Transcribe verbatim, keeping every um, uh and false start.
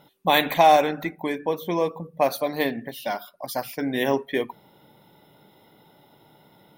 Mae'n car yn digwydd bod rhywle o gwmpas fan hyn bellach os all hynny helpu o gwbl.